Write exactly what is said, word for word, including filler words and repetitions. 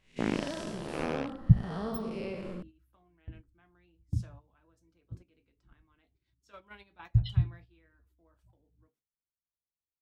running a backup timer here for full